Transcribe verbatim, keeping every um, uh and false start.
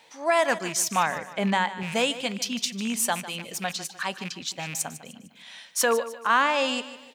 incredibly smart in that they can teach me something as much as I can teach them something. So I